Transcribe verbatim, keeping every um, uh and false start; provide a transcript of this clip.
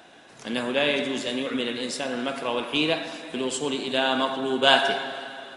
أنه لا يجوز أن يعمل الإنسان المكر والحيلة في الوصول إلى مطلوباته،